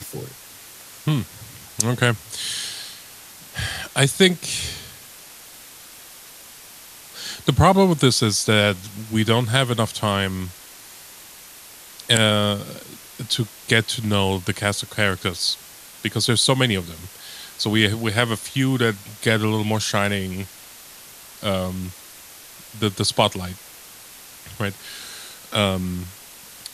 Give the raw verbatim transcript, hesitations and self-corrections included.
for it. Hmm. Okay. I think the problem with this is that we don't have enough time uh, to get to know the cast of characters because there's so many of them. So we we have a few that get a little more shining um, the the spotlight, right? Um,